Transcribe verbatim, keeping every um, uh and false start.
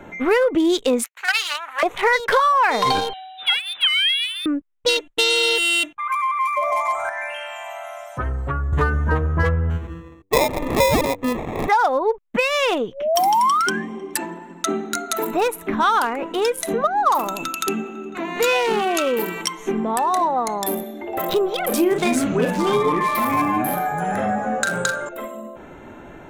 Ruby is playing with her car. Beep, beep. So big. This car is small. Big, small. Can you do this with me?